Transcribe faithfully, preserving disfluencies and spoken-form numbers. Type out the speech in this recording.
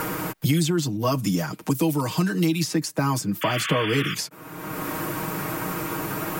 Users love the app with over one hundred eighty-six thousand five-star ratings.